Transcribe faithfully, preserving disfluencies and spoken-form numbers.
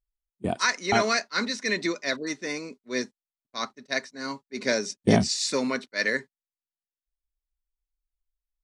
Yeah. I, you know I, what? I'm just going to do everything with talk to text now because yeah. it's so much better.